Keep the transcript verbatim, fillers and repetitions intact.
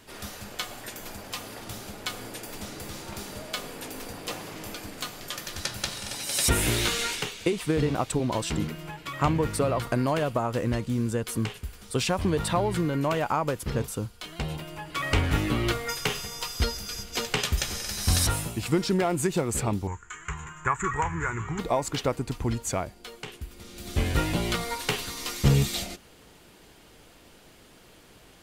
Ich will den Atomausstieg. Hamburg soll auf erneuerbare Energien setzen. So schaffen wir tausende neue Arbeitsplätze. Ich wünsche mir ein sicheres Hamburg. Dafür brauchen wir eine gut ausgestattete Polizei.